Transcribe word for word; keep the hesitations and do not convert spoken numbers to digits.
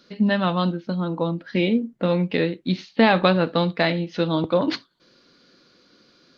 même avant de se rencontrer. Donc, euh, il sait à quoi s'attendre quand ils se rencontrent.